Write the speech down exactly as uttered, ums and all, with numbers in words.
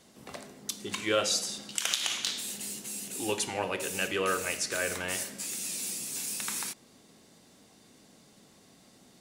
It just looks more like a nebula or night sky to me.